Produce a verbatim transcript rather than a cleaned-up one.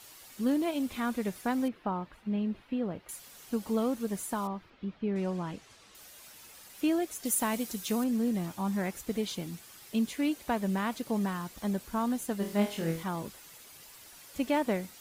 Luna encountered a friendly fox named Felix, who glowed with a soft, ethereal light. Felix decided to join Luna on her expedition, intrigued by the magical map and the promise of adventure it held. Together,